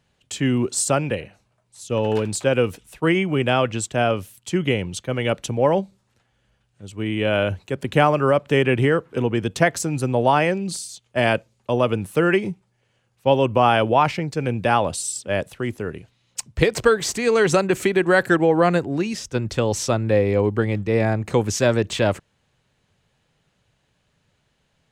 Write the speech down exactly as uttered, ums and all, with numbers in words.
to Sunday. So instead of three, we now just have two games coming up tomorrow. As we uh, get the calendar updated here, it'll be the Texans and the Lions at eleven thirty, followed by Washington and Dallas at three thirty. Pittsburgh Steelers' undefeated record will run at least until Sunday. We bring in Dan Kovacevic. Uh,